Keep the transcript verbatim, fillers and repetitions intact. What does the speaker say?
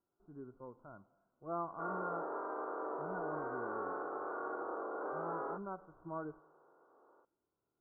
to do this all the time. Well, I'm not. I'm not one of the elite. Uh, I'm not the smartest